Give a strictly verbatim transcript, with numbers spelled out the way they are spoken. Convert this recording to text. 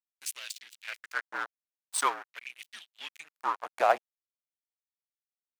This last year's Patrick Becker. So, I mean, if you're looking for a guy